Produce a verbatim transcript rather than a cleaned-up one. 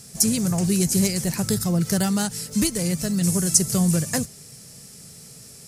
من عضوية هيئة الحقيقة والكرامة بداية من غرة سبتمبر.